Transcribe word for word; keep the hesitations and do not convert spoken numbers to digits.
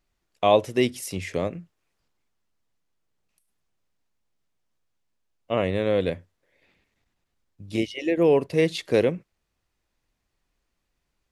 altıda ikisin şu an. Aynen öyle. Geceleri ortaya çıkarım.